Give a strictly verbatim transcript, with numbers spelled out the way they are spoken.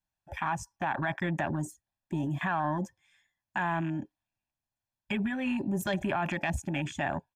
past that record that was being held. Um, it really was like the Audric Estime show.